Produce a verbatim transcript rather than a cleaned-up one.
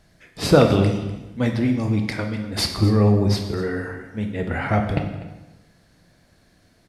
Sadly, my dream of becoming a squirrel whisperer may never happen.